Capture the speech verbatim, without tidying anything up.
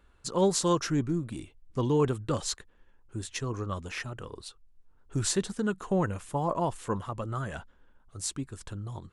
There's also Tribugi, the Lord of Dusk, whose children are the shadows, who sitteth in a corner far off from Habaniah, and speaketh to none.